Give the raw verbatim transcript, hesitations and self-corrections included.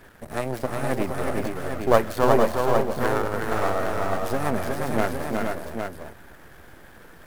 anxiety drugs, like Zoloft, like Xanax.